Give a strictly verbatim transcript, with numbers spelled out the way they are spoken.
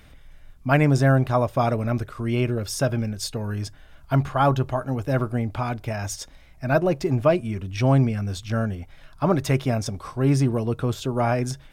My name is Aaron Califato, and I'm the creator of seven minute Stories. I'm proud to partner with Evergreen Podcasts, and I'd like to invite you to join me on this journey. I'm going to take you on some crazy roller coaster rides